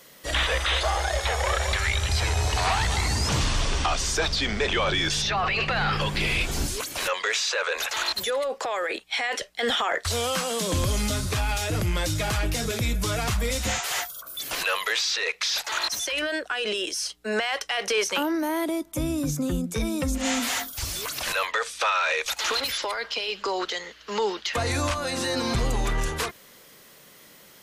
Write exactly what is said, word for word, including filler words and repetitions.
As sete melhores. Jovem Pan. Ok. Number seven. Joel Corey, Head and Heart. Oh my God, oh my God, can't believe what I've become. Number six. Salon Ailis, Mad at Disney. I'm mad at Disney, Disney. Number five. twenty-four K Golden, Mood. Why you always in the mood?